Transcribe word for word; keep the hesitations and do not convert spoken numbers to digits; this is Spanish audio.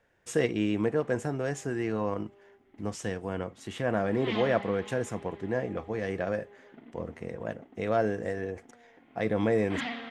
Sí, y me quedo pensando eso y digo, no sé, bueno, si llegan a venir voy a aprovechar esa oportunidad y los voy a ir a ver, porque bueno, igual el Iron Maiden